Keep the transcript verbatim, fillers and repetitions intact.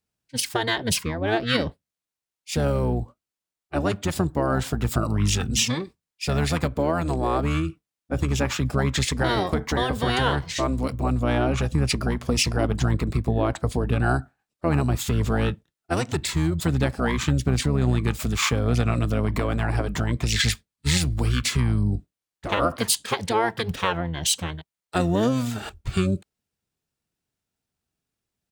just fun atmosphere. What about you? So I like different bars for different reasons. Mm-hmm. So there's like a bar in the lobby I think is actually great just to grab oh, a quick drink bon before voyage. dinner. Bon, bon Voyage. I think that's a great place to grab a drink and people watch before dinner. Probably not my favorite. I like the Tube for the decorations, but it's really only good for the shows. I don't know that I would go in there and have a drink because it's just it's just way too dark. It's ca- dark and cavernous kind of. I love pink